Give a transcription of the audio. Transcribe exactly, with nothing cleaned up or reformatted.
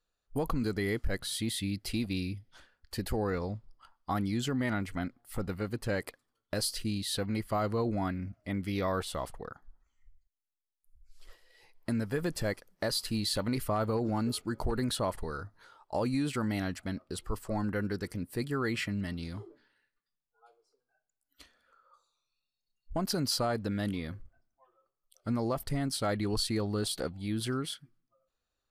Welcome to the Apex C C T V tutorial on user management for the ViviTech S T seven five oh one and V R software. In the ViviTech S T seven five oh one's recording software, all user management is performed under the configuration menu. Once inside the menu, on the left-hand side you will see a list of users,